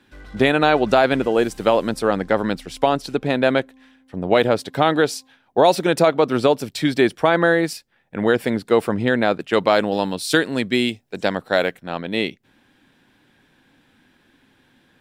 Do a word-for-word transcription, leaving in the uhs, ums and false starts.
Dan and I will dive into the latest developments around the government's response to the pandemic, from the White House to Congress. We're also going to talk about the results of Tuesday's primaries and where things go from here now that Joe Biden will almost certainly be the Democratic nominee.